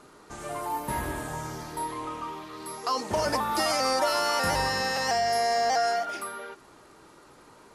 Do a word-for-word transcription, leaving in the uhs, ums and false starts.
I'm born again.